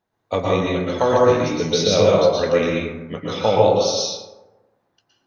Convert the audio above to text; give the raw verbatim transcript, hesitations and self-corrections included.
of the McCarthys themselves are the McAuliffes.